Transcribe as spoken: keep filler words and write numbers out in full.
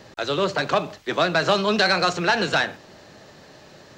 Also los, dann kommt. Wir wollen bei Sonnenuntergang aus dem Lande sein.